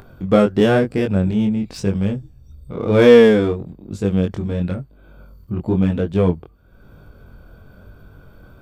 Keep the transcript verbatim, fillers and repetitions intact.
birthday yake na nini tuseme wewe useme tumeenda ulikuwa umeenda job